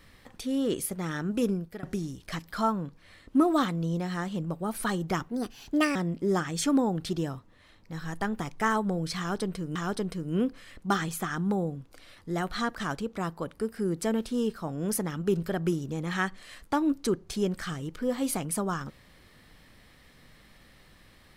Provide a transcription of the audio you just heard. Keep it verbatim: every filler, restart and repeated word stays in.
ที่สนามบินกระบี่ขัดข้องเมื่อวานนี้นะคะเห็นบอกว่าไฟดับเนี่ยนานหลายชั่วโมงทีเดียวนะคะตั้งแต่เก้าโมงเช้าจนถึงเช้าจนถึงบ่ายสามโมงแล้วภาพข่าวที่ปรากฏก็คือเจ้าหน้าที่ของสนามบินกระบี่เนี่ยนะคะต้องจุดเทียนไขเพื่อให้แสงสว่าง